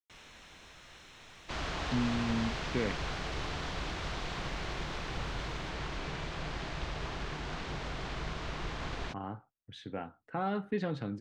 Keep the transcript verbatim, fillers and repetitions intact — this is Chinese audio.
嗯，对。啊，不是吧？它非常常见。